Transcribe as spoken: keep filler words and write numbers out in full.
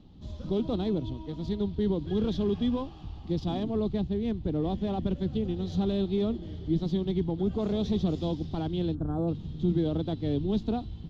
Colton Iverson, que está siendo un pívot muy resolutivo, que sabemos lo que hace bien, pero lo hace a la perfección y no se sale del guión, y está siendo un equipo muy correoso, y sobre todo para mí el entrenador Chus Vidorreta, que demuestra